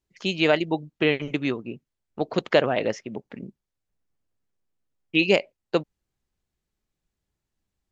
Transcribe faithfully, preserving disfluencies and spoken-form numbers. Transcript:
इसकी ये वाली बुक प्रिंट भी होगी, वो खुद करवाएगा इसकी बुक प्रिंट। ठीक है। तो